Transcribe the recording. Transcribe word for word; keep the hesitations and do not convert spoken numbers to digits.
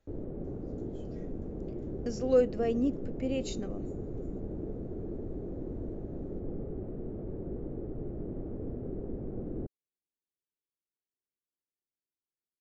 Злой двойник Поперечного.